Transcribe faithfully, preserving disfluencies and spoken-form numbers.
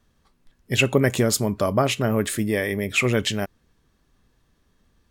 És akkor neki azt mondta a Bashnál, hogy figyelj, még sose csinál.